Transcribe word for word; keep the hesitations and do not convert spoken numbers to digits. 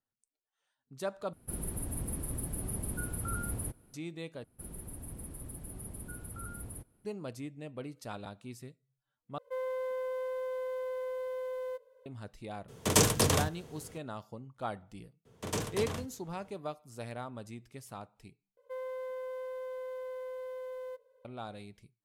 جب کبھی مجید ایک دن مجید نے بڑی چالاکی سے ہتھیار یعنی اس کے ناخن کاٹ دیے۔ ایک دن صبح کے وقت زہرا مجید کے ساتھ تھی، لا رہی تھی۔